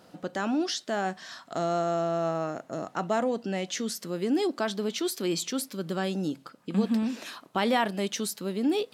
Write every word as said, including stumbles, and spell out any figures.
Потому что э, оборотное чувство вины, у каждого чувства есть чувство-двойник. И угу. вот полярное чувство вины